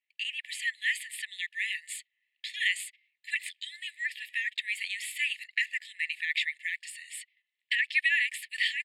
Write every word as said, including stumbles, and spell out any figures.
eighty percent less than similar brands. Plus, Quince only works with factories that use safe and ethical manufacturing practices. Pack your bags with high